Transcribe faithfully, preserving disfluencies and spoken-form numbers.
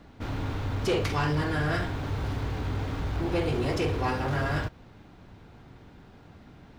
เจ็ดวันแล้วนะมึงเป็นอย่างเงี้ยเจ็ดวันแล้วนะ